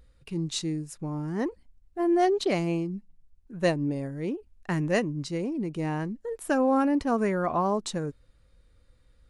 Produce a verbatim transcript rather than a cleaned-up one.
You can choose one, and then Jane, then Mary, and then Jane again, and so on until they are all chosen.